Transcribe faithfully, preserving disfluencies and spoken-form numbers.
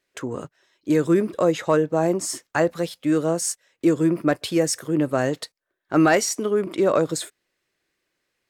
Ihr rühmt euch Holbeins, Albrecht Dürers, ihr rühmt Matthias Grünewald. Am meisten rühmt ihr eures